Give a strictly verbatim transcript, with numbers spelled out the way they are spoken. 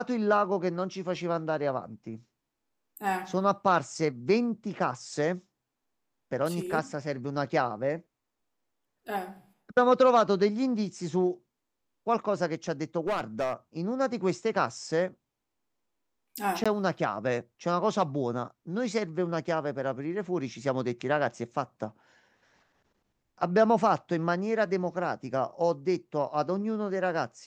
il lago che non ci faceva andare avanti. Eh. Sono apparse venti casse, per ogni sì. cassa serve una chiave. Eh. Abbiamo trovato degli indizi su qualcosa che ci ha detto: guarda, in una di queste casse eh. c'è una chiave, c'è una cosa buona. Noi serve una chiave per aprire fuori. Ci siamo detti: ragazzi, è fatta. Abbiamo fatto in maniera democratica. Ho detto ad ognuno dei ragazzi: